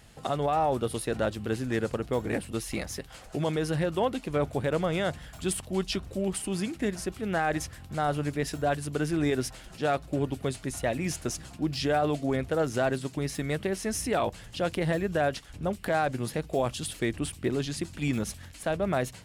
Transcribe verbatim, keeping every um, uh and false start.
Anual da Sociedade Brasileira para o Progresso da Ciência. Uma mesa redonda que vai ocorrer amanhã discute cursos interdisciplinares nas universidades brasileiras. De acordo com especialistas, o diálogo entre as áreas do conhecimento é essencial, já que a realidade não cabe nos recortes feitos pelas disciplinas. Saiba mais